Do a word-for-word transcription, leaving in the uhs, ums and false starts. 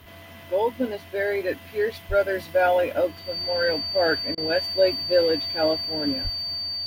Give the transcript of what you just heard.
Goldman is buried at Pierce Brothers Valley Oaks Memorial Park in Westlake Village, California.